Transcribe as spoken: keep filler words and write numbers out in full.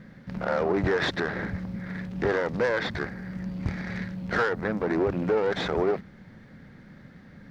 Uh, we just uh, did our best to curb him, but he wouldn't do it, so we'll